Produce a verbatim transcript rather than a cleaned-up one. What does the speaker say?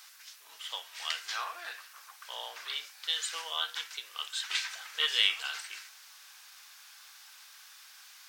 Sommar. Ja, väl. Om inte så var det Finnmarksvidda med Reinarkiv.